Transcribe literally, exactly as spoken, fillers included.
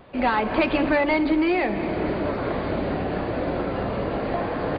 I'd take him for an engineer.